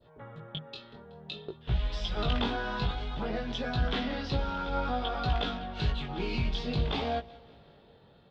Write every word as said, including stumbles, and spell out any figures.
When time is up, you need to get